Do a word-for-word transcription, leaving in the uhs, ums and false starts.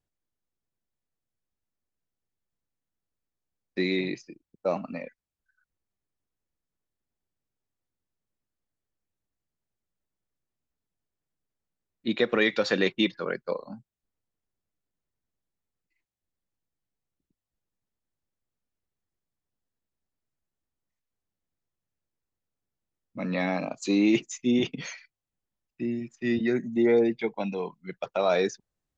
Sí, sí, de todas maneras. ¿Y qué proyectos elegir sobre todo? Mañana, sí, sí, sí, sí, yo, yo he dicho cuando me pasaba eso.